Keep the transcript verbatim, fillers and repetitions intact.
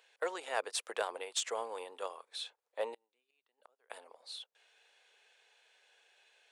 Early habits predominate strongly in dogs, and indeed in other animals.